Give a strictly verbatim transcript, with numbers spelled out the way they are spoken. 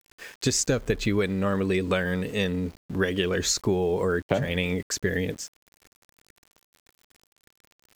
just stuff that you wouldn't normally learn in regular school or okay. training experience.